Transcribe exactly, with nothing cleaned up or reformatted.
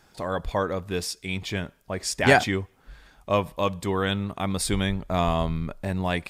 are a part of this ancient like statue yeah. of of Durin, I'm assuming, um, and like